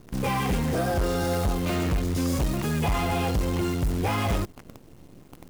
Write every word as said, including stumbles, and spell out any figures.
Daddy cool. Daddy, daddy.